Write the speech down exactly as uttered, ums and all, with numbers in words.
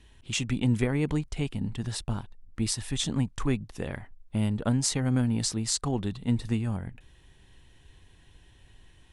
he should be invariably taken to the spot, be sufficiently twigged there, and unceremoniously scolded into the yard.